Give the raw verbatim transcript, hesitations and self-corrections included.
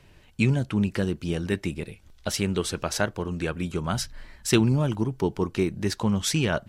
y una túnica de piel de tigre. Haciéndose pasar por un diablillo más, se unió al grupo porque desconocía